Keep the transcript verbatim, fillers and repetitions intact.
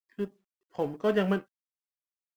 คือผมก็ยังไม่